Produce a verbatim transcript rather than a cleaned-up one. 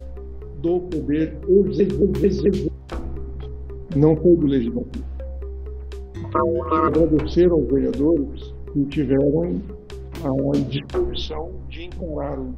do poder executivo, não foi do legislativo. Agradecer aos vereadores que tiveram a disposição de encarar o